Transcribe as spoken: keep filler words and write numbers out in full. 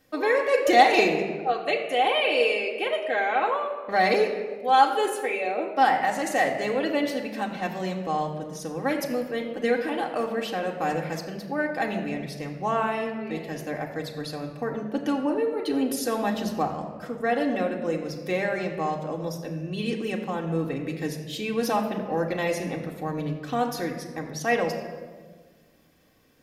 A very big day. Oh, big day. Get it, girl. Right? Love this for you. But, as I said, they would eventually become heavily involved with the civil rights movement, but they were kind of overshadowed by their husband's work. I mean, we understand why, because their efforts were so important, but the women were doing so much as well. Coretta, notably, was very involved almost immediately upon moving because she was often organizing and performing in concerts and recitals